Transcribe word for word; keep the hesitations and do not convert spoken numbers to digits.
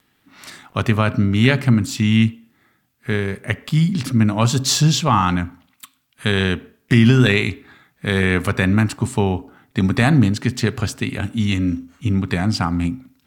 Og det var et mere, kan man sige, øh, agilt, men også tidsvarende øh, billede af, øh, hvordan man skulle få det moderne menneske til at præstere i en, i en moderne sammenhæng.